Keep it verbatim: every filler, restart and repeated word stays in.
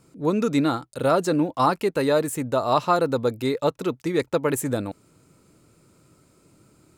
ಒಂದು ದಿನ, ರಾಜನು ಆಕೆ ತಯಾರಿಸಿದ್ದ ಆಹಾರದ ಬಗ್ಗೆ ಅತೃಪ್ತಿ ವ್ಯಕ್ತಪಡಿಸಿದನು.